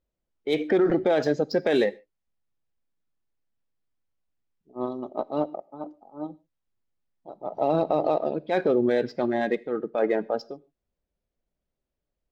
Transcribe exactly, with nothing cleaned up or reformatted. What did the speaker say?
एक करोड़ रुपए आ जाए सबसे पहले। आ, आ, आ, आ, आ, आ, आ, आ, आ, आ, क्या करूं मैं यार इसका, मैं यार एक करोड़ रुपए आ गया मेरे पास तो।